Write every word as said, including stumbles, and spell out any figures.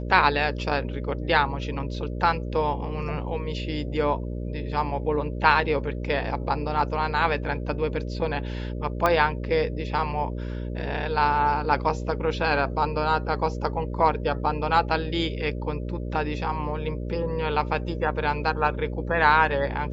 tale, cioè ricordiamoci, non soltanto un omicidio diciamo volontario perché ha abbandonato la nave, trentadue persone, ma poi anche diciamo eh, la, la Costa Crociere abbandonata, Costa Concordia abbandonata lì e con tutta diciamo l'impegno e la fatica per andarla a recuperare.